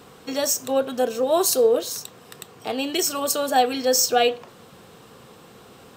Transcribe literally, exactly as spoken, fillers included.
I'll just go to the row source, and in this row source I will just write